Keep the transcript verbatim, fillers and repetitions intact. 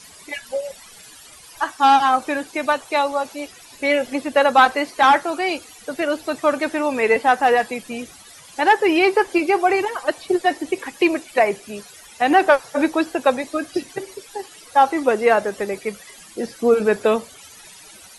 फिर वो, हाँ फिर उसके बाद क्या हुआ कि फिर किसी तरह बातें स्टार्ट हो गई, तो फिर उसको छोड़ के फिर वो मेरे साथ आ जाती थी, है ना। तो ये सब चीजें बड़ी ना अच्छी लगती थी, खट्टी मिट्टी टाइप की, है ना, कभी कुछ तो कभी कुछ काफी मजे आते थे लेकिन स्कूल में तो।